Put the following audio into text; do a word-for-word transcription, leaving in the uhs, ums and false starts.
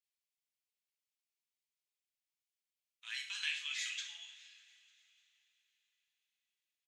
啊，一般来说生抽。